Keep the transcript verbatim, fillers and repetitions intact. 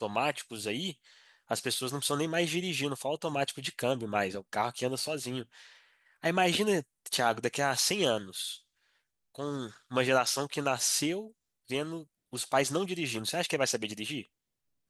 automáticos aí, as pessoas não precisam nem mais dirigir, não fala automático de câmbio mais, é o carro que anda sozinho. Aí imagina, Thiago, daqui a cem anos, com uma geração que nasceu vendo os pais não dirigindo. Você acha que ele vai saber dirigir?